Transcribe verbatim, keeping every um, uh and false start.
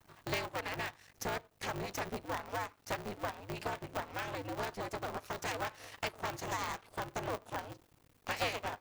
เร็วกว่านั้นอ่ะเธอทำให้ฉันผิดหวังว่าฉันผิดหวังดีก็ผิดหวังมากเลยนะว่าเธอจะแบบว่าเข้าใจว่าไอ้ความฉลาดความตลกของพระเอกอ่ะ